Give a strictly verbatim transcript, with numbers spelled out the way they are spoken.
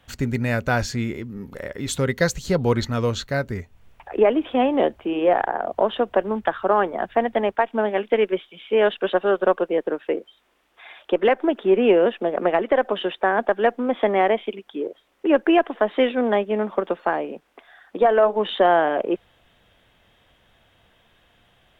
αυτή τη νέα τάση? Ιστορικά στοιχεία μπορείς να δώσεις κάτι? Η αλήθεια είναι ότι όσο περνούν τα χρόνια φαίνεται να υπάρχει με μεγαλύτερη ευαισθησία ως προς αυτόν τον τρόπο διατροφής. Και βλέπουμε κυρίως, με μεγαλύτερα ποσοστά, τα βλέπουμε σε νεαρές ηλικίες, οι οποίοι αποφασίζουν να γίνουν χορτοφάγοι. Για λόγους α,